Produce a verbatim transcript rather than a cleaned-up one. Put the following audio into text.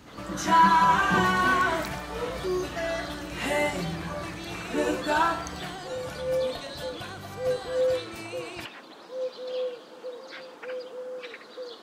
Child, hey, look up.